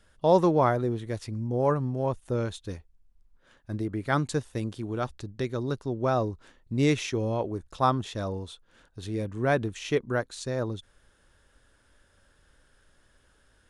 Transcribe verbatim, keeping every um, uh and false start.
All the while he was getting more and more thirsty, and he began to think he would have to dig a little well near shore with clam shells, as he had read of shipwrecked sailors.